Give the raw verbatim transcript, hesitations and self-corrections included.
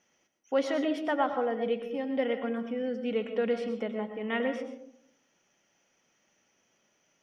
Fue solista bajo la dirección de reconocidos directores internacionales